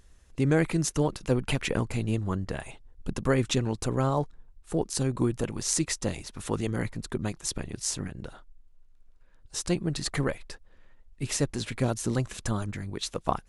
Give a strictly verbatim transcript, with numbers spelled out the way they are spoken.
The Americans thought they would capture El Caney in one day, but the brave General Toral fought so good that it was six days before the Americans could make the Spaniards surrender. The statement is correct, except as regards the length of time during which the fight